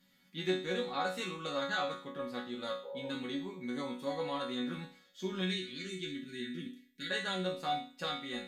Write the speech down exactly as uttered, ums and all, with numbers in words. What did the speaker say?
இதில் பெரும் அரசியல் உள்ளதாக அவர் குற்றம் சாட்டியுள்ளார். இந்த முடிவு மிகவும் சோகமானது என்றும் சூழ்நிலை ஆரோக்கியமற்றது என்றும் தடை தாண்டும் சாம்பியன்